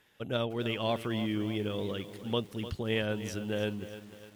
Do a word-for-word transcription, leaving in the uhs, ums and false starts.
whatnot, where they offer you, you know, like monthly plans, and then